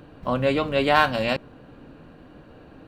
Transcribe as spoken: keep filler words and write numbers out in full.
อ๋อเนื้อย่างเนื้อย่างอะไรเงี้ย